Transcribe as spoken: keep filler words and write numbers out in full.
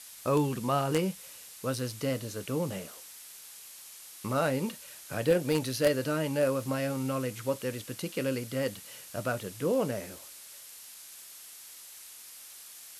Old Marley was as dead as a doornail. Mind, I don't mean to say that I know of my own knowledge what there is particularly dead about a doornail.